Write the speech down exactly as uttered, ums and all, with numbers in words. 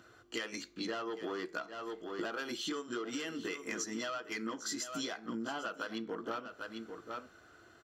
que al inspirado poeta. La religión de Oriente enseñaba que no existía nada tan importante